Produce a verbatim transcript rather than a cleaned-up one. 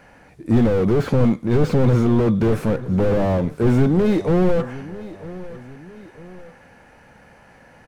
You know, this one, this one is a little different, but um, is it me or?